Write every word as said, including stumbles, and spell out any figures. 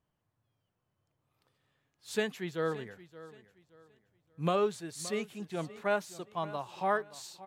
Centuries earlier, Moses, seeking to impress upon the hearts